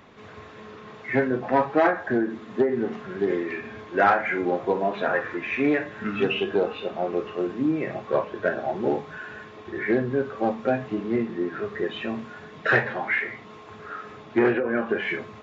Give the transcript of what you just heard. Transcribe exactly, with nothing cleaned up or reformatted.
Je ne crois pas que dès l'âge où on commence à réfléchir mmh. sur ce que sera notre vie, encore c'est un grand mot, je ne crois pas qu'il y ait des vocations très tranchées. Il y a des orientations.